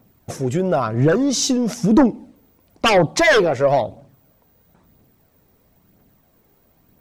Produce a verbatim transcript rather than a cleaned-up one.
府君呢、啊、人心浮动，到这个时候，